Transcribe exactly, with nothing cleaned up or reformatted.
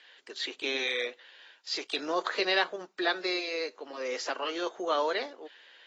Que si es que si es que no generas un plan de como de desarrollo de jugadores,